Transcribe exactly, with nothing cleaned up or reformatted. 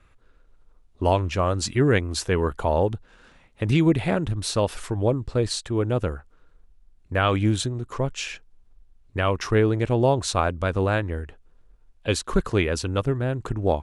Long John's earrings they were called, and he would hand himself from one place to another, now using the crutch, now trailing it alongside by the lanyard, as quickly as another man could walk.